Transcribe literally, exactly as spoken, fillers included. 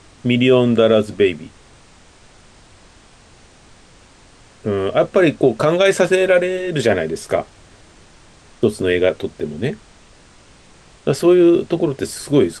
ミリオンダラーズベイビー。うん、やっぱりこう考えさせられるじゃないですか。一つの映画撮ってもね。だからそういうところってすごい